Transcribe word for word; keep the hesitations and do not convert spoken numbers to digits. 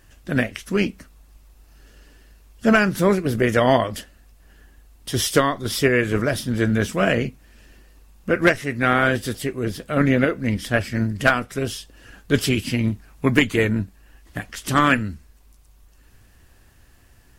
the next week. The man thought it was a bit odd to start the series of lessons in this way, but recognised that it was only an opening session. Doubtless the teaching would begin next time.